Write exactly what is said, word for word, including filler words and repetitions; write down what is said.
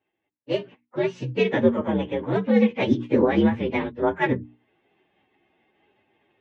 え、これ知ってるかどうかわかんないけど、このプロジェクトはいつで終わりますみたいなのってわかる？